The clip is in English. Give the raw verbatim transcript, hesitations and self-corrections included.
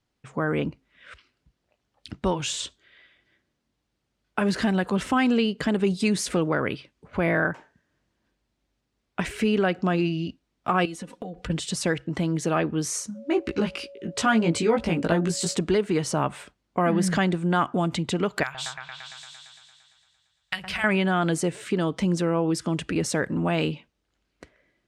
worrying. But I was kind of like, well, finally kind of a useful worry where I feel like my eyes have opened to certain things that I was maybe like tying into your thing that I was just oblivious of, or I was mm. kind of not wanting to look at. And carrying on as if, you know, things are always going to be a certain way.